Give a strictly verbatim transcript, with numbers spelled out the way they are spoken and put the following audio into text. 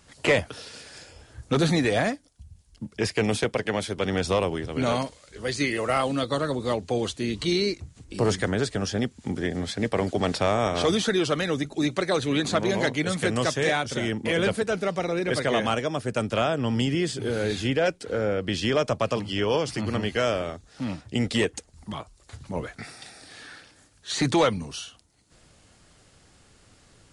Què? No tens ni idea, eh? És que no sé per què m'has fet venir més d'hora avui, la veritat. No, vaig dir, hi haurà una cosa que el Pou estigui aquí... I... Però és que a més és que no sé ni, no sé ni per on començar... Això ho dic seriosament, ho dic, ho dic perquè els oients sàpiguen no, no, que aquí no hem fet no cap sé, teatre. O sigui, que l'hem fet entrar per darrere és perquè... És que la Marga m'ha fet entrar, no miris, eh, gira't, eh, vigila, tapat el guió, estic uh-huh. una mica uh-huh. inquiet. Val, molt bé. Situem-nos.